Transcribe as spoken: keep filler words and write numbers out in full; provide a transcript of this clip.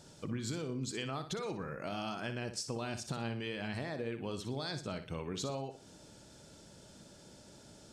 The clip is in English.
resumes in October, uh, and that's the last time I had it was last October. So